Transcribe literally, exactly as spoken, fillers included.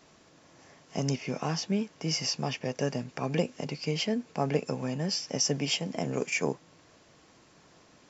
and if you ask me this is much better than public education public awareness exhibitions and roadshows